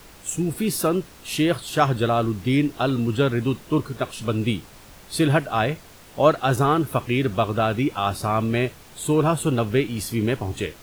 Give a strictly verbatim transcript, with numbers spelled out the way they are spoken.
सूफी संत शेख शाह जलालुद्दीन अल मुजर्रिदुत तुर्क नक्शबंदी सिलहट आए और अजान फ़कीर बगदादी आसाम में सोलह सौ नब्बे ईस्वी में पहुँचे।